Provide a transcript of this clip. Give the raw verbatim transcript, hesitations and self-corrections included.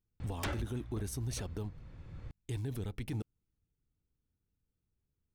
വാതിലുകൾ ഉരസുന്ന ശബ്ദം എന്നെ വിറപ്പിക്കുന്നു.